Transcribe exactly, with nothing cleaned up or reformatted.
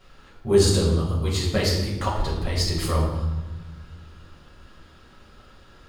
wisdom, which is basically copied and pasted from